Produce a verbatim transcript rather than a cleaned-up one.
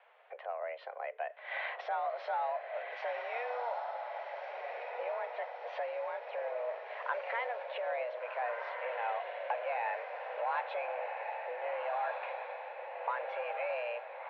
until recently. But so so so you you went to, so you went through. I'm kind of curious because, you know, again, watching New York on T V.